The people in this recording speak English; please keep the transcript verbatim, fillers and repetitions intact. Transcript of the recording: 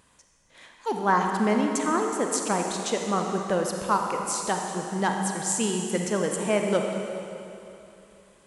I've laughed many times at Striped Chipmunk with those pockets stuffed with nuts or seeds until his head looked